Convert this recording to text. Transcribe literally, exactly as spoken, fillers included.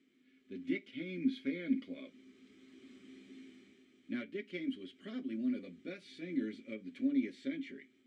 the Dick Haymes Fan Club. Now, Dick Haymes was probably one of the best singers of the twentieth century.